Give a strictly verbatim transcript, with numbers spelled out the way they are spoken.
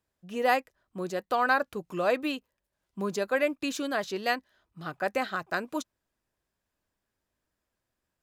गिरायक म्हज्या तोंडार थुंकलोय बी. म्हजेकडेन टिश्यू नाशिल्ल्यान म्हाका तें हातान पुस